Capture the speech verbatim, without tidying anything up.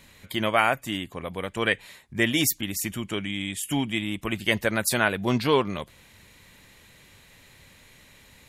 Chinovati, collaboratore dell'I S P I, l'Istituto di Studi di Politica Internazionale. Buongiorno.